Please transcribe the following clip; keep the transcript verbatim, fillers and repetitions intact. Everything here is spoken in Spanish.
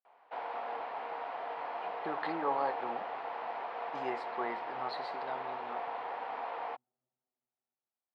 Creo que lo Balú y después, no sé si es la misma.